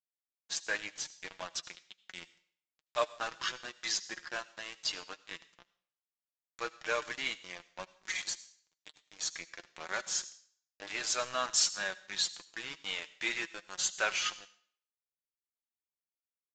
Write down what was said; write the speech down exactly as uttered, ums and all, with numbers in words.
столице Бирманской империи, обнаружено бездыханное тело эльфа. Под давлением могущественной индийской корпорации резонансное преступление передано старшему.